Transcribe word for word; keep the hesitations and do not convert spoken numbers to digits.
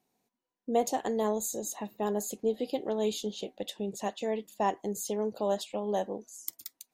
Meta-analyses have found a significant relationship between saturated fat and serum cholesterol levels.